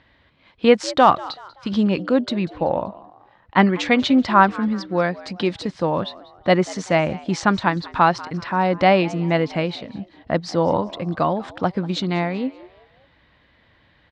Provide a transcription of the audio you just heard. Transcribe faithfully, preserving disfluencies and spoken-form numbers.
He had stopped, thinking it good to be poor, and retrenching time from his work to give to thought, that is to say, he sometimes passed entire days in meditation, absorbed, engulfed like a visionary.